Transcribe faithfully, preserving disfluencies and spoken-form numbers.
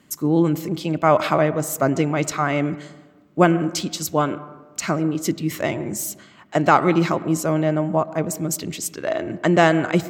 school and thinking about how I was spending my time when teachers weren't telling me to do things. And that really helped me zone in on what I was most interested in. And then I